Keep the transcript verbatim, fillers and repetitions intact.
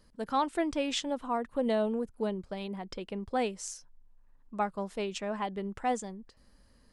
The confrontation of Hardquanonne with Gwynplaine had taken place. Barkilphedro had been present.